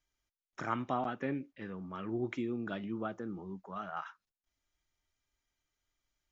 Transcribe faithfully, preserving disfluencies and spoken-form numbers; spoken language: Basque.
Tranpa baten edo malgukidun gailu baten modukoa da.